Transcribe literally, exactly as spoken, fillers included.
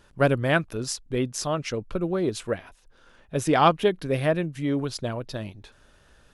Rhadamanthus bade Sancho put away his wrath, as the object they had in view was now attained.